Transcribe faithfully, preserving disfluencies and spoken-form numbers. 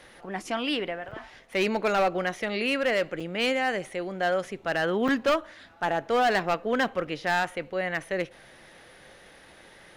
Vacunación libre, ¿verdad? Seguimos con la vacunación libre de primera, de segunda dosis para adultos, para todas las vacunas, porque ya se pueden hacer